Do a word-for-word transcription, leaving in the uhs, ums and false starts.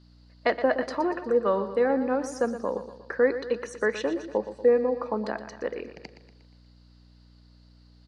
At the atomic level, there are no simple, correct expressions for thermal conductivity.